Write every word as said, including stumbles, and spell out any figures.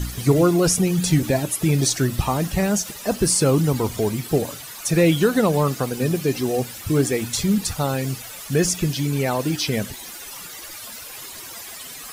You're listening to That's the Industry Podcast, episode number forty-four. Today, you're going to learn from an individual who is a two-time Miss Congeniality champion.